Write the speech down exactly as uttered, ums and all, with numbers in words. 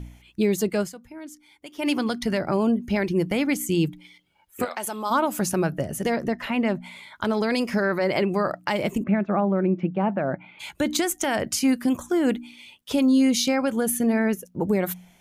years ago. So parents, they can't even look to their own parenting that they received for, yeah. as a model for some of this. They're they're kind of on a learning curve, and, and we're I, I think parents are all learning together. But just uh, to conclude, can you share with listeners where to